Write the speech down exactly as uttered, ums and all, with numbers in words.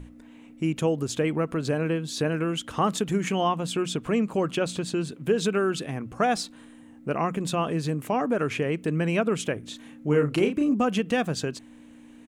He told the state representatives, senators, constitutional officers, Supreme Court justices, visitors, and press that Arkansas is in far better shape than many other states, where gaping budget deficits